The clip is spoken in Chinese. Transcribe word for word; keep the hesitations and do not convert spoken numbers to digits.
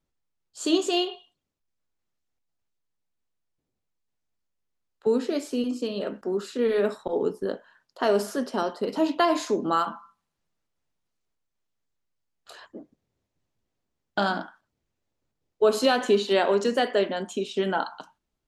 星星？不是猩猩，也不是猴子，它有四条腿。它是袋鼠吗？嗯，我需要提示，我就在等人提示呢。